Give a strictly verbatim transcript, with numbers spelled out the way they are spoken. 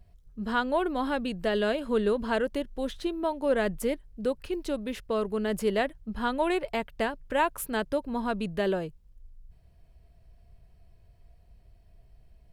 ভাঙড় মহাবিদ্যালয় হল ভারতের পশ্চিমবঙ্গ রাজ্যের দক্ষিণ চব্বিশ পরগনা জেলার ভাঙড়ের একটা প্রাক স্নাতক মহাবিদ্যালয়।